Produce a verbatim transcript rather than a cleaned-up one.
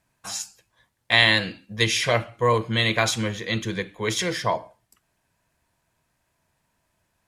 And this shirt brought many customers into the Crystal shop.